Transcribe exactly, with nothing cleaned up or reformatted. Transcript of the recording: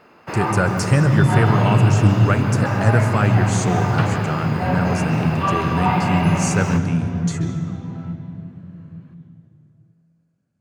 It's uh, ten of your favorite authors who write to edify your soul, Pastor John, and that was in A P J nineteen seventy-two.